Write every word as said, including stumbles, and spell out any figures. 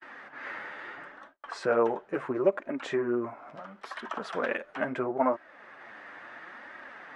So if we look into, let's do it this way, into one of